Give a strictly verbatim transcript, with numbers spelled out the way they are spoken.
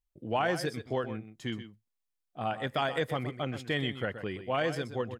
why is it important to, uh, if I if I'm understanding you correctly, why is it important to